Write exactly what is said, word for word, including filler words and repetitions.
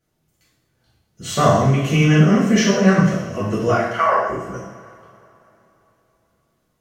The song became an unofficial anthem of the Black Power movement.